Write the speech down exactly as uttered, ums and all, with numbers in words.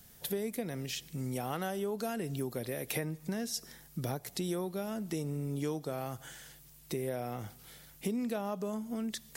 Wege, nämlich Jnana Yoga, den Yoga der Erkenntnis, Bhakti Yoga, den Yoga der Hingabe und